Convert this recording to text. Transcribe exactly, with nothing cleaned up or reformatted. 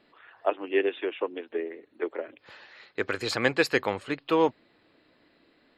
as mulleres e os homes de, de Ucrania. E precisamente este conflicto